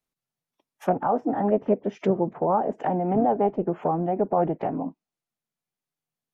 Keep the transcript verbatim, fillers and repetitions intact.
Von außen angeklebtes Styropor ist eine minderwertige Form der Gebäudedämmung.